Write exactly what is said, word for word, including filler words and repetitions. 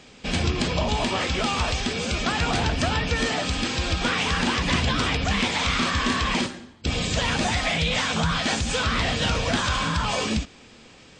Oh my gosh! I don't have time for this! I have nothing time for this! Stop leaving me up on the side of the road!